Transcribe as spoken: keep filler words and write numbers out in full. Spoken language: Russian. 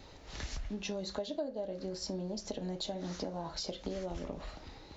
джой скажи когда родился министр в начальных делах сергей лавров